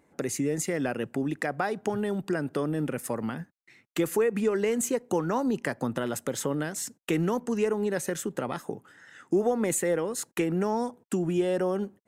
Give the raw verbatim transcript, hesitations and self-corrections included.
presidencia de la República, va y pone un plantón en Reforma que fue violencia económica contra las personas que no pudieron ir a hacer su trabajo. Hubo meseros que no tuvieron